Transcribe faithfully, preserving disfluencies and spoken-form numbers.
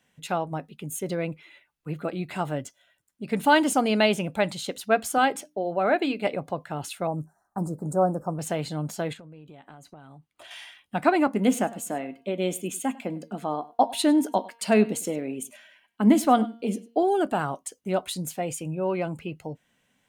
child might be considering, we've got you covered. You can find us on the Amazing Apprenticeships website or wherever you get your podcast from, and you can join the conversation on social media as well. Now, coming up in this episode, it is the second of our Options October series. And this one is all about the options facing your young people